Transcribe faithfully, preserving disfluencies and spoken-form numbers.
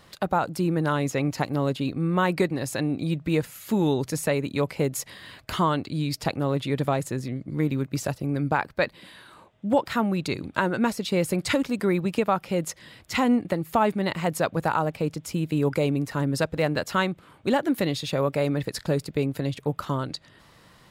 about demonizing technology. My goodness, and you'd be a fool to say that your kids can't use technology or devices. You really would be setting them back. But what can we do? Um, a message here saying, totally agree. We give our kids ten, then five minute heads up with our allocated T V or gaming timers up at the end of that time. We let them finish the show or game if it's close to being finished or can't.